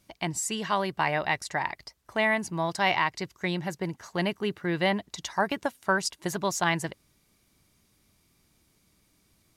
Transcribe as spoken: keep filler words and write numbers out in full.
and Sea Holly Bioextract. Clarins Multi-Active Cream has been clinically proven to target the first visible signs of